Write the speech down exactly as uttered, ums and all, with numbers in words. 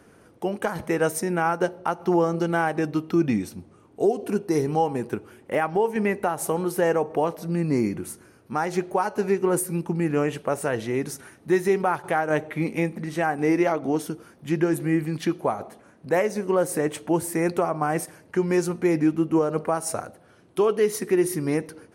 com carteira assinada atuando na área do turismo. Outro termômetro é a movimentação nos aeroportos mineiros. Mais de quatro vírgula cinco milhões de passageiros desembarcaram aqui entre janeiro e agosto de dois mil e vinte e quatro, dez vírgula sete por cento a mais que o mesmo período do ano passado. Todo esse crescimento